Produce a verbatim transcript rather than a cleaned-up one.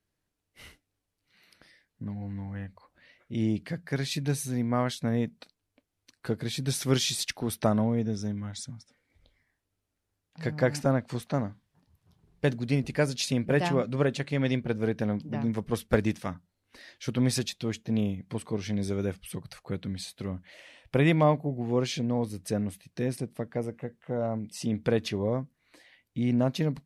Много, много яко. И как реши да се занимаваш, нали, как реши да свърши всичко останало и да занимаваш само с това? Как, как стана? Какво стана? Пет години ти каза, че си им пречила. Да. Добре, чакай, има един предварителен да. един въпрос преди това. Защото мисля, че той ще ни, по-скоро ще ни заведе в посоката, в която ми се струва. Преди малко говореше много за ценностите, след това каза как а, си им пречила и начинът, по